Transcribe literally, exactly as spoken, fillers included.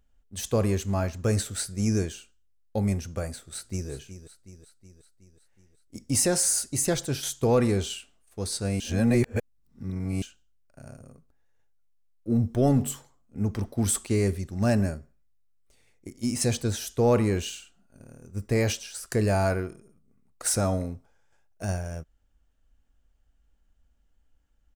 de histórias mais bem-sucedidas ou menos bem-sucedidas. E, e, se esse, e se estas histórias fossem uh, um ponto no percurso que é a vida humana, e, e se estas histórias uh, de testes, se calhar, que são uh,